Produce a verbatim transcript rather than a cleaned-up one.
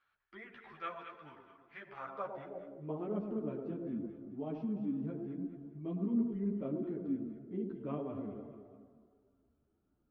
पेठ खुदावतपूर हे भारतातील महाराष्ट्र राज्यातील वाशिम जिल्ह्यातील मंगरुळपीर तालुक्यातील एक गाव आहे.